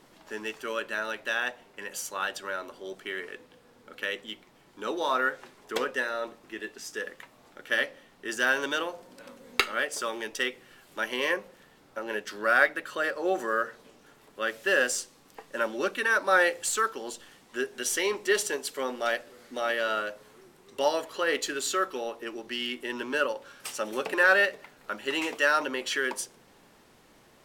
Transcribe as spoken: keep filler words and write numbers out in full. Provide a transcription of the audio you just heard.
Then they throw it down like that, and it slides around the whole period. Okay, you, no water, throw it down, get it to stick. Okay, is that in the middle? No. All right, so I'm going to take my hand, I'm going to drag the clay over like this, and I'm looking at my circles, the, the same distance from my, my uh, ball of clay to the circle, it will be in the middle. So I'm looking at it, I'm hitting it down to make sure it's